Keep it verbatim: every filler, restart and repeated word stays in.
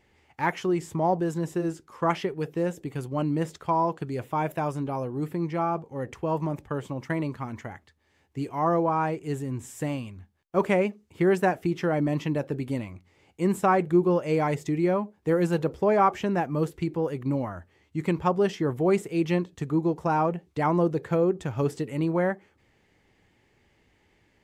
Actually, small businesses crush it with this because one missed call could be a five thousand dollars roofing job or a twelve-month personal training contract. The R O I is insane. Okay, here's that feature I mentioned at the beginning. Inside Google A I Studio, there is a deploy option that most people ignore. You can publish your voice agent to Google Cloud, download the code to host it anywhere,